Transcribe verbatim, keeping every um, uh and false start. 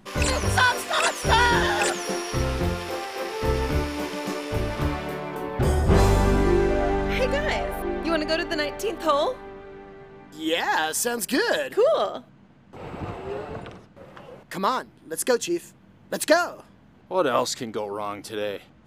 Stop, stop, stop! Hey guys, you want to go to the nineteenth hole? Yeah, sounds good. Cool. Come on, let's go, Chief. Let's go. What else can go wrong today?